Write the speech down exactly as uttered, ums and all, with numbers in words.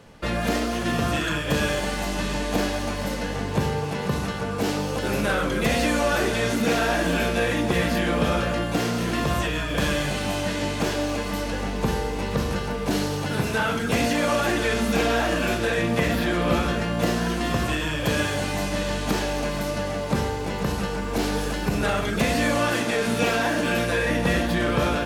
Нам не